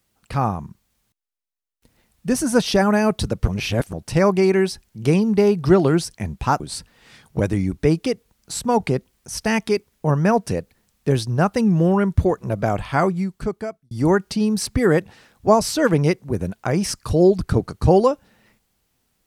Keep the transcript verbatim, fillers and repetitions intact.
com. This is a shout out to the professional tailgaters, game day grillers, and potters. Whether you bake it, smoke it, stack it, or melt it, there's nothing more important about how you cook up your team spirit while serving it with an ice-cold Coca-Cola,